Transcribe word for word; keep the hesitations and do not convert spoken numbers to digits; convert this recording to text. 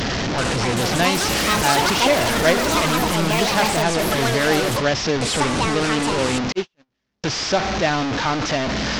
because they look nice, uh, to share, right? And you, and you just have to have a, a very aggressive sort of learning orientation to suck down content